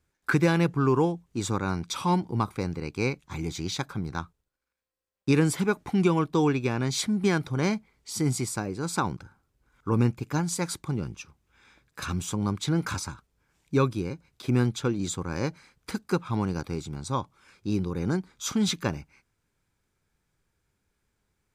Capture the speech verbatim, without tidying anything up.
그대 안의 블루로 이소라는 처음 음악 팬들에게 알려지기 시작합니다. 이른 새벽 풍경을 떠올리게 하는 신비한 톤의 신시사이저 사운드, 로맨틱한 색스폰 연주, 감성 넘치는 가사, 여기에 김현철, 이소라의 특급 하모니가 더해지면서 이 노래는 순식간에